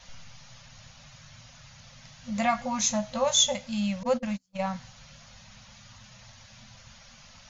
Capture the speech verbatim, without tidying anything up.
Дракоша Тоша и его друзья.